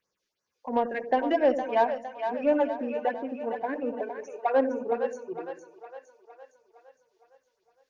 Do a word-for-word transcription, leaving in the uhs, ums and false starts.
Com a tractant de bestiar, usen activitat important i participaven en nombrosos films.